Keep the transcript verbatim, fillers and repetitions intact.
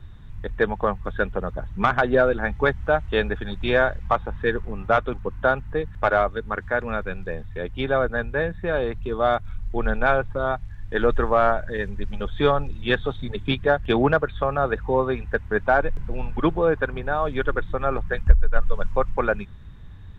estemos con José Antonio Kast. Más allá de las encuestas, que en definitiva pasa a ser un dato importante para marcar una tendencia. Aquí la tendencia es que va uno en alza, el otro va en disminución, y eso significa que una persona dejó de interpretar un grupo determinado y otra persona lo está interpretando mejor por la